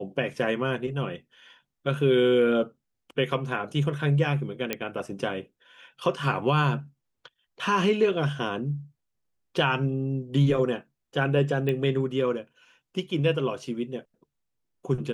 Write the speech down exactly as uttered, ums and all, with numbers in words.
ผมแปลกใจมากนิดหน่อยก็คือเป็นคำถามที่ค่อนข้างยากอยู่เหมือนกันในการตัดสินใจเขาถามว่าถ้าให้เลือกอาหารจานเดียวเนี่ยจานใดจานหนึ่งเมนูเดียวเนี่ยที่กินได้ตลอดชีวิตเนี่ยคุณจะ